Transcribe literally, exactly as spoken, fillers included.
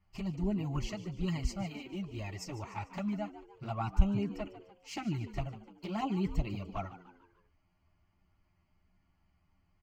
kala duwan ee warshada biyaha Ismaaciil ee idin diyaarisay waxaa kamid ah labaatan litir shan litir ilaa litir iyo bar